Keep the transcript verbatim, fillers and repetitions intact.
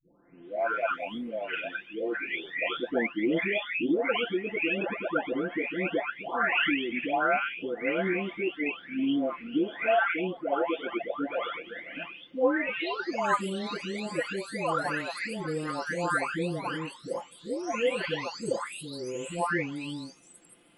La familia de la ciudad de conciencia y luego de seguir teniendo esta conferencia de prensa actividad que realmente nos gusta un trabajo de preocupación para la persona. Por ejemplo, la siguiente tiene respecto a la reacción de la transacción de riesgo. Una vez que la